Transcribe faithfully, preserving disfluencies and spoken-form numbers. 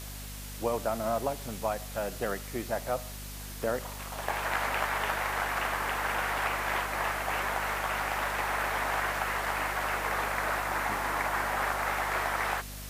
Well done, and I'd like to invite uh, Derek Cusack up. Derek.